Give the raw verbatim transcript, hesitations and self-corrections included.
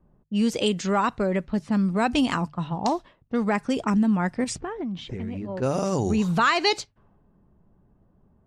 use a dropper to put some rubbing alcohol directly on the marker sponge. There and it you will go. Revive it.